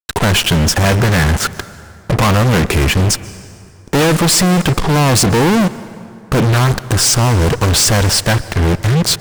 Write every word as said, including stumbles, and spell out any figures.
questions had been asked. Upon other occasions, they have received a plausible, but not a solid or satisfactory answer.